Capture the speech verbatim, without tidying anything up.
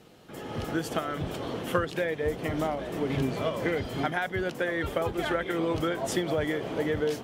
This time, first day, they came out, which is good. I'm happy that they felt this record a little bit. It seems like it. They gave it